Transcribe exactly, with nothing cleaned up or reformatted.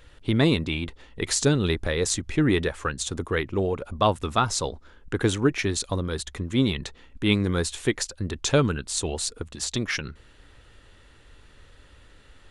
He may indeed externally pay a superior deference to the great lord above the vassal, because riches are the most convenient, being the most fixed and determinate source of distinction.